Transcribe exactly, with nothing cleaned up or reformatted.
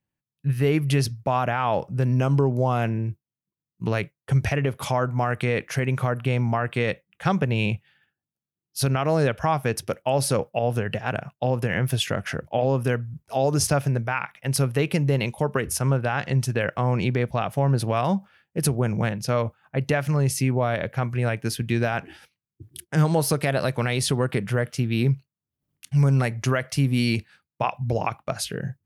they've just bought out the number one like competitive card market, trading card game market company. So not only their profits, but also all of their data, all of their infrastructure, all of their, all the stuff in the back. And so if they can then incorporate some of that into their own eBay platform as well, it's a win-win. So I definitely see why a company like this would do that. I almost look at it like when I used to work at DirecTV, when like DirecTV bought Blockbuster.